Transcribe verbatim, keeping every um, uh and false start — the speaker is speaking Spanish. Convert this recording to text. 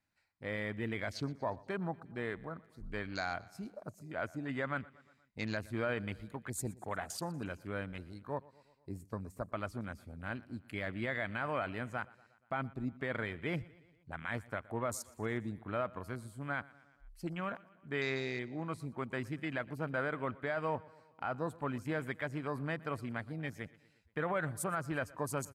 eh, Delegación Cuauhtémoc, de, bueno, de la, sí, así, así le llaman en la Ciudad de México, que es el corazón de la Ciudad de México, es donde está Palacio Nacional, y que había ganado la alianza P A N P R I P R D. La maestra Cuevas fue vinculada a procesos. Una señora de uno cincuenta y siete y la acusan de haber golpeado a dos policías de casi dos metros, imagínense. Pero bueno, son así las cosas.